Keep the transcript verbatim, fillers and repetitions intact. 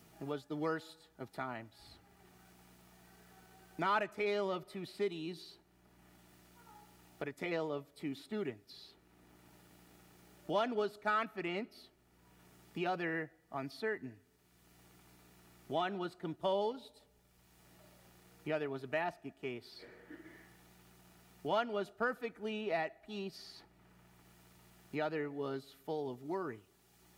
It was the worst of times. Not a tale of two cities, but a tale of two students. One was confident, the other uncertain. One was composed, the other was a basket case. One was perfectly at peace, the other was full of worry.